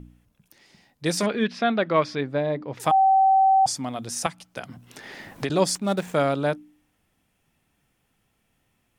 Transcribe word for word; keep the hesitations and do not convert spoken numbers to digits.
Det som var utsända gav sig iväg och fann som man hade sagt dem. Det lossnade fölet